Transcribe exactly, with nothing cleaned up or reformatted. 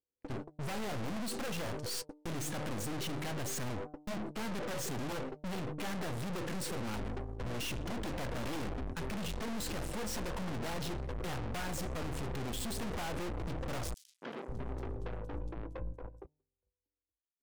Vai além dos projetos. Ele está presente em cada ação, em cada parceria e em cada vida transformada. No Instituto Itaquareia, acreditamos que a força da comunidade é a base para um futuro sustentável e próspero.